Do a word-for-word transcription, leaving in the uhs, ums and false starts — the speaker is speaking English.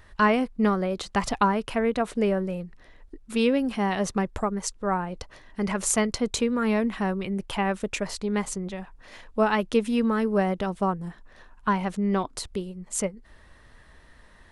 I acknowledge that I carried off Leoline, viewing her as my promised bride, and have sent her to my own home in the care of a trusty messenger, where I give you my word of honour, I have not been since.